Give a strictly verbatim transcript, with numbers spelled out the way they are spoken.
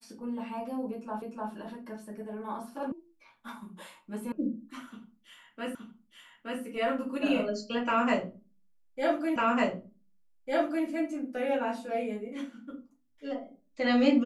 نفس كل حاجة، وبيطلع بيطلع في الآخر كبسة كده لونها أصفر. بس بس بس كده، يا رب لا والله تكوني شكلها طعمها حلو. يا رب تكوني طعمها حلو. يا رب تكوني فهمتي من الطريقة العشوائية دي. لا، ترميت